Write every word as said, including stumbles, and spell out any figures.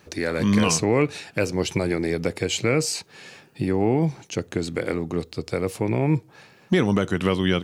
jelekkel szól. Ez most nagyon érdekes lesz. Jó, csak közben elugrott a telefonom. Miért van bekötve az ujjad?